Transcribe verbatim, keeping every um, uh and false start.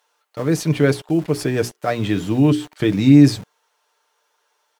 Talvez se não tivesse culpa, você ia estar em Jesus, feliz,